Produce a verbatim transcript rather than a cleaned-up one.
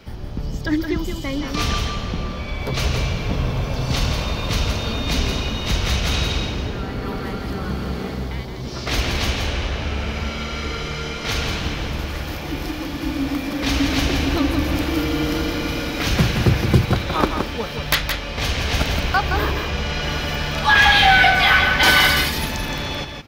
Just don't feel safe.